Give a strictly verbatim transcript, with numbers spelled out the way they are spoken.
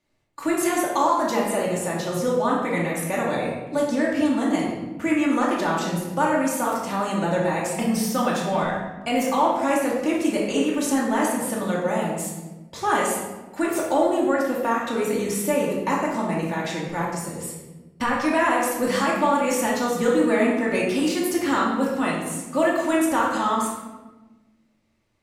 Quince has all the jet-setting essentials you'll want for your next getaway, like European linen, premium luggage options, buttery soft Italian leather bags, and so much more. And is all priced at fifty to eighty percent less than similar brands. Plus, Quince only works with factories that use safe, ethical manufacturing practices. Pack your bags with high-quality essentials you'll be wearing for vacations to come with Quince. Go to quince dot com